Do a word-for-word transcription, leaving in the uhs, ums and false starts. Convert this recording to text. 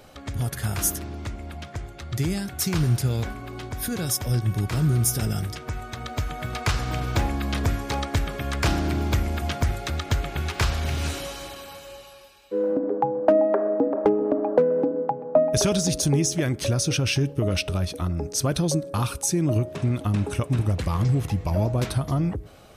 Podcast. Der Thementalk für das Oldenburger Münsterland. Es hörte sich zunächst wie ein klassischer Schildbürgerstreich an. zweitausendachtzehn rückten am Cloppenburger Bahnhof die Bauarbeiter an